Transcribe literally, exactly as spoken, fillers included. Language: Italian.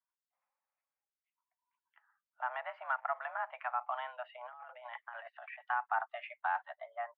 La medesima problematica va ponendosi in ordine alle società partecipate degli enti